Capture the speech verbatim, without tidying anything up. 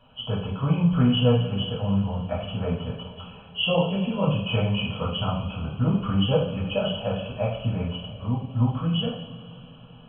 so that the green preset is the only one activated. So if you want to change it, for example, to the blue preset, you just have to activate the blue, blue preset.